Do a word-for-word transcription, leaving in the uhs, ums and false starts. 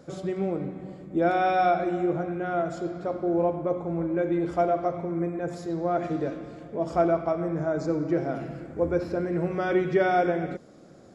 مسلمون يا أيها الناس اتقوا ربكم الذي خلقكم من نفس واحدة وخلق منها زوجها وبث منهما رجالا